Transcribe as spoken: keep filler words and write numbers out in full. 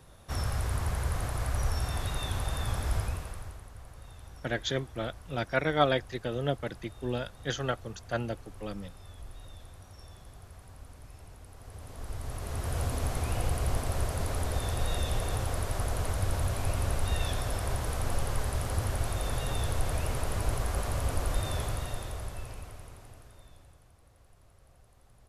Per exemple, la càrrega elèctrica d'una partícula és una constant d'acoblament.